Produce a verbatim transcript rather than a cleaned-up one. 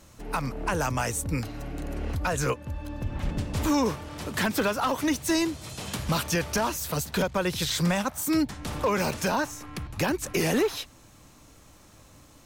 Am allermeisten. Also, puh, kannst du das auch nicht sehen? Macht dir das fast körperliche Schmerzen? Oder das? Ganz ehrlich?